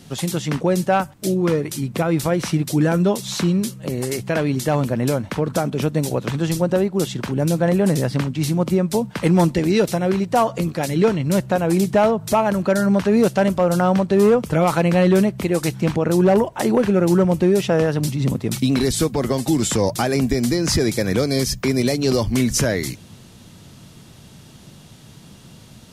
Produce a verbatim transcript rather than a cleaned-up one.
cuatrocientos cincuenta Uber y Cabify circulando sin eh, estar habilitados en Canelones. Por tanto, yo tengo cuatrocientos cincuenta vehículos circulando en Canelones desde hace muchísimo tiempo. En Montevideo están habilitados, en Canelones no están habilitados, pagan un canon en Montevideo, están empadronados en Montevideo, trabajan en Canelones. Creo que es tiempo de regularlo, al igual que lo reguló Montevideo ya desde hace muchísimo tiempo. Ingresó por concurso a la Intendencia de Canelones en el año dos mil seis.